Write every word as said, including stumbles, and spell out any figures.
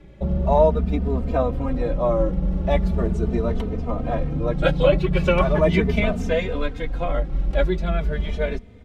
All the people of California are experts at the electric guitar. Uh, electric, electric guitar? Uh, electric you guitar. Can't say electric car. Every time I've heard you try to